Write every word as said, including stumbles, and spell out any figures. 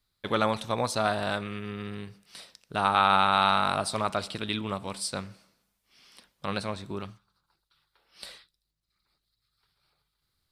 Quella molto famosa è mm, la, la sonata al chiaro di luna, forse, ma non ne sono sicuro.